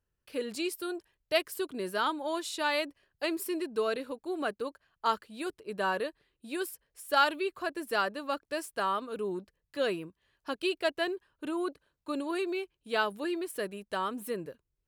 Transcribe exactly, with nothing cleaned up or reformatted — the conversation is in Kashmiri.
خلجی سنٛد ٹیکسُک نظام اوس شاید أمۍ سٕنٛدِ دورِ حکوٗمتُک اکھ یُتھ ادارٕ یُس ساروٕے کھۄتہٕ زیادٕ وقتس تام روٗد قٲیِم، حٔقیٖقتن روٗد کُنوُہمہِ یا وُہمہِ صٔدی تام زِنٛدٕ۔